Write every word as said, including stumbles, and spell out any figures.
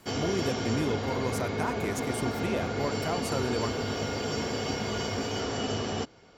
muy deprimido por los ataques que sufría por causa del evangelio.